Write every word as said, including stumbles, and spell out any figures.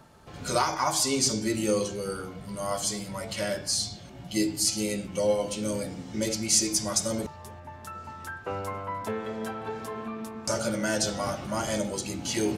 Because I've seen some videos where, you know, I've seen like cats get skinned, dogs, you know, and it makes me sick to my stomach. I couldn't imagine my, my animals getting killed.